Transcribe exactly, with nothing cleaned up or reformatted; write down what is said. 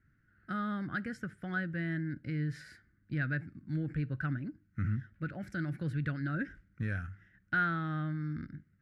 Um, I guess the fire ban is, yeah, we have more people coming, mm-hmm. but often, of course, we don't know. Yeah. Um,